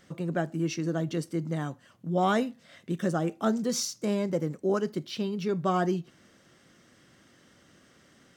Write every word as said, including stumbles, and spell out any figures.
talking about the issues that I just did now. Why? Because I understand that in order to change your body,